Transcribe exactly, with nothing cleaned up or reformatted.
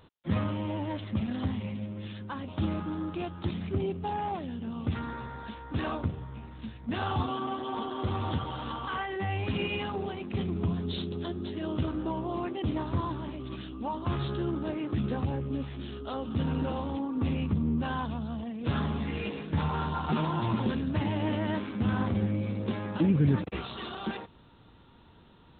Last night I didn't get to sleep at all. No, no. I lay awake and watched until the morning light washed away the darkness of the lonely night. Oh, and last night even if